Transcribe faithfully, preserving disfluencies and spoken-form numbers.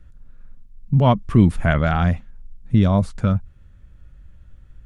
"What proof have I?" he asked her.